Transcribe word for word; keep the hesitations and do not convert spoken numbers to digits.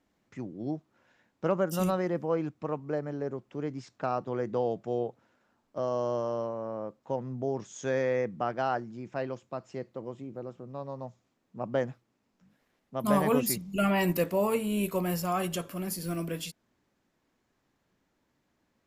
più, però per non Sì. avere poi il problema e le rotture di scatole dopo, eh, con borse, bagagli, fai lo spazietto così, fai lo sp- no, no, no, va bene, va No, bene quello così. sicuramente. Poi, come sai, i giapponesi sono precisi.